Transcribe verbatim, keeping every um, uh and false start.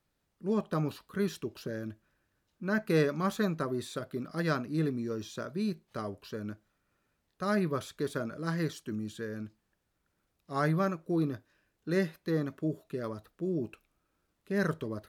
Luottamus Kristukseen näkee masentavissakin ajan ilmiöissä viittauksen taivaskesän lähestymiseen, aivan kuin lehteen puhkeavat puut kertovat